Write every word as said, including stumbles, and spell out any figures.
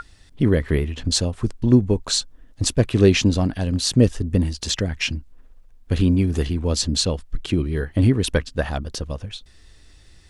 He recreated himself with blue books, and speculations on Adam Smith had been his distraction. But he knew that he was himself peculiar, and he respected the habits of others.